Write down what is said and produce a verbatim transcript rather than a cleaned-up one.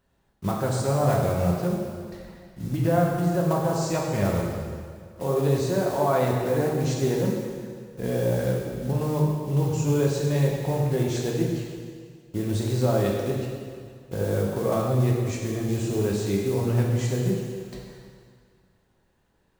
Makaslanarak anlatım. Bir daha biz de makas yapmayalım. Öyleyse o ayetlere işleyelim. Ee, bunu Nuh suresini komple işledik. yirmi sekiz ayetlik. Ee, Kur'an'ın yetmiş birinci suresiydi. Onu hep işledik.